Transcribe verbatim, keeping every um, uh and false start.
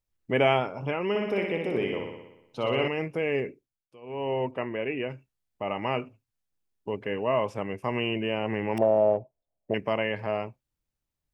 Mira, realmente, ¿qué te digo? O sea, obviamente todo cambiaría para mal, porque, wow, o sea, mi familia, mi mamá, mi pareja.